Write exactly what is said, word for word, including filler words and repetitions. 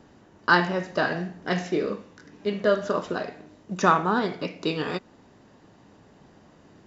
I have done I feel in terms of like drama and acting right